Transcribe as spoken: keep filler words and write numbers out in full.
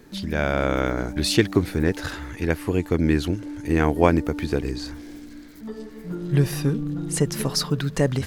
qu'il a le ciel comme fenêtre et la forêt comme maison, et un roi n'est pas plus à l'aise. Le feu, cette force redoutable et